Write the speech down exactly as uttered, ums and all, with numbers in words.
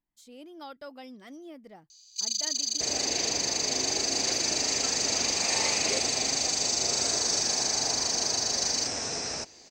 sharing ಆಟೋಗಳ್ ನನ್ ಎದ್ರ ಅಡ್ಡಾದಿಡ್ಡಿ